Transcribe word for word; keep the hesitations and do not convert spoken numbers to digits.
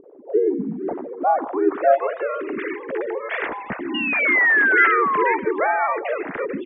We've got it done.